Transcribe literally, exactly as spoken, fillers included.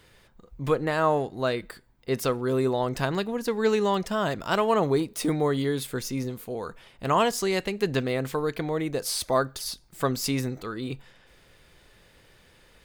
But now, like, it's a really long time. Like, what is a really long time? I don't want to wait two more years for season four. And honestly, I think the demand for Rick and Morty that sparked from season three